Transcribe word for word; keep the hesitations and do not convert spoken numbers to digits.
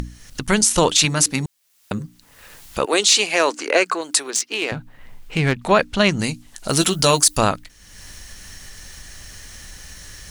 The prince thought she must be him, but when she held the acorn to his ear, he heard quite plainly a little dog's bark.